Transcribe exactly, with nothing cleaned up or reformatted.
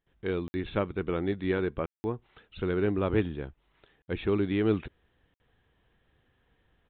el dissabte per la nit ja de Pasqua, celebrem la vetlla. Això li diem el